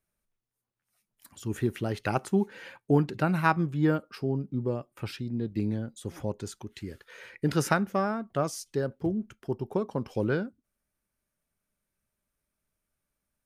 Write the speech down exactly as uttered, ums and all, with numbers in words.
So viel vielleicht dazu. Und dann haben wir schon über verschiedene Dinge sofort diskutiert. Interessant war, dass der Punkt Protokollkontrolle